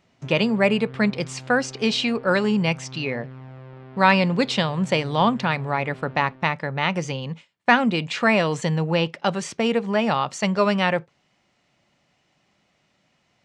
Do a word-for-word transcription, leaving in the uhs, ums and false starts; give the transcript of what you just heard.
getting ready to print its first issue early next year. Ryan Wichilms, a longtime writer for Backpacker magazine, founded Trails in the wake of a spate of layoffs and going out of